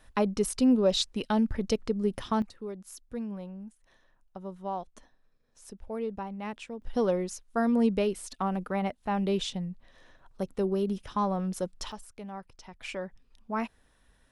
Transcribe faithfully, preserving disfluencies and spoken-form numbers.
I distinguished the unpredictably contoured springlings of a vault, supported by natural pillars firmly based on a granite foundation, like the weighty columns of Tuscan architecture. Why?